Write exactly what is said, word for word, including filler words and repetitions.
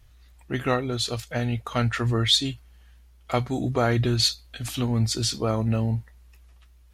Regardless of any controversy, Abu Ubaida's influence is well known.